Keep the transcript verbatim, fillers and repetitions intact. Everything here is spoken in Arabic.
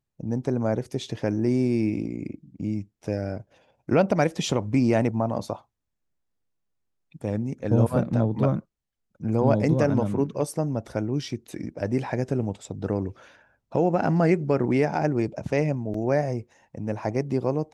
ان انت اللي ما عرفتش تخليه يت اللي هو انت ما عرفتش تربيه يعني بمعنى اصح. فاهمني؟ اللي هو هو ف- انت ما... موضوع اللي هو انت الموضوع انا المفروض اصلا ما تخلوش يت... يبقى دي الحاجات اللي متصدره له. هو بقى اما يكبر ويعقل ويبقى فاهم وواعي ان الحاجات دي غلط،